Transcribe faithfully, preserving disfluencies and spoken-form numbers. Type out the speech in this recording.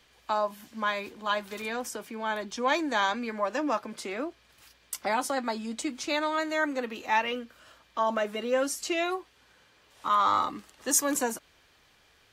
of my live videos. So if you want to join them, you're more than welcome to. I also have my YouTube channel on there. I'm going to be adding all my videos to. Um, this one says